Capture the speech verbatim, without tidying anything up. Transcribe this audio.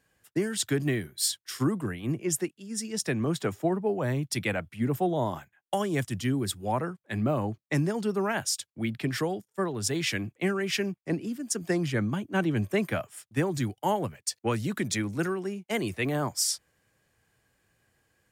There's good news. TruGreen is the easiest and most affordable way to get a beautiful lawn. All you have to do is water and mow, and they'll do the rest. Weed control, fertilization, aeration, and even some things you might not even think of. They'll do all of it, while you can do literally anything else.